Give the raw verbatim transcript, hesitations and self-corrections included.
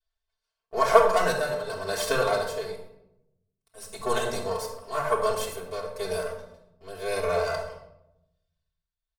واحب انا دائما لما اشتغل على شيء يكون عندي بوصله، ما احب امشي في البر كذا من غير